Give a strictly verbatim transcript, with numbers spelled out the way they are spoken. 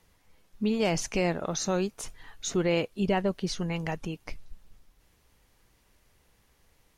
Mila esker, Osoitz, zure iradokizunengatik.